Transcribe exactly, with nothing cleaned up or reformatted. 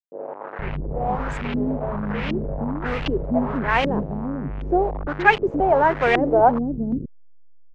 Die lah. So, try to stay alive forever.